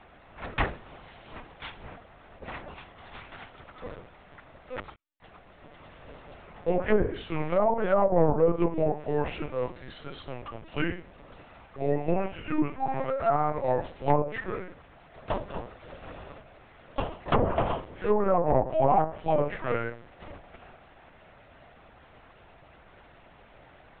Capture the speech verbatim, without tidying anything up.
Okay, so now we have our reservoir portion of the system complete. What we're going to do is we're going to add our flood tray. Here we have our black flood tray.